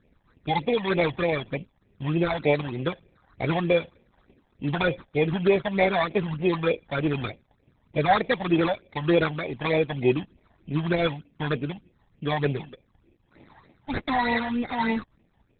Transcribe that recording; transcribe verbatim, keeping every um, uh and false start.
പുറത്തു കൊണ്ടുവരുന്ന ഉത്തരവാദിത്വം മുഴുവനായ കോടതിയുണ്ട്. അതുകൊണ്ട് ഇവിടെ പോലീസ് ഉദ്യോഗസ്ഥന്മാരെ ആത്മശുദ്ധിയുണ്ട് കാര്യമില്ല. യഥാർത്ഥ പ്രതികളെ കൊണ്ടുവരേണ്ട ഉത്തരവാദിത്വം കൂടി നീതിന്യായ കോടതിയിലും ഗവൺമെന്റുണ്ട്.